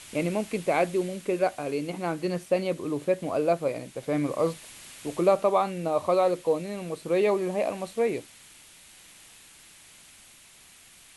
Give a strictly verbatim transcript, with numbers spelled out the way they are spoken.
يعني ممكن تعدي وممكن لأ، لأن احنا عندنا الثانية بألوفات مؤلفة، يعني انت فاهم القصد. وكلها طبعا خاضعة للقوانين المصرية وللهيئة المصرية.